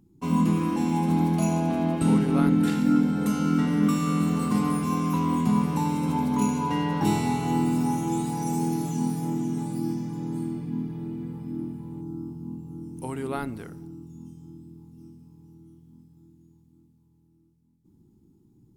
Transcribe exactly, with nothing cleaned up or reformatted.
Auriolander.